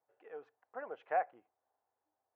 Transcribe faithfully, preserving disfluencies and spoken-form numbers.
It was pretty much khaki.